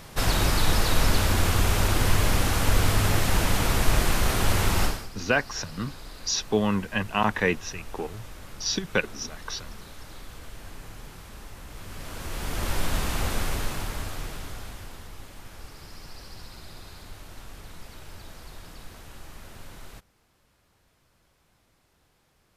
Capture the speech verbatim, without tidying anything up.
Zaxxon spawned an arcade sequel, Super Zaxxon.